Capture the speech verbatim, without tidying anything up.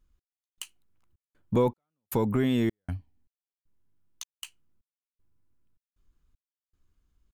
Volcano for green area.